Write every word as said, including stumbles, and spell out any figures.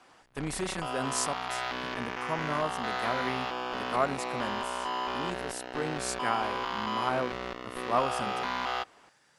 The musicians then supped, and the promenades in the gallery and the gardens commenced, beneath a spring sky, mild and flower-scented.